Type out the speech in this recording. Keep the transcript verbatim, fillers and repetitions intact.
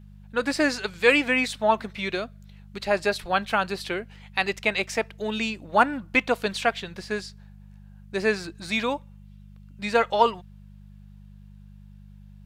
Now this is a very very small computer which has just one transistor, and it can accept only one bit of instruction. This is this is zero. These are all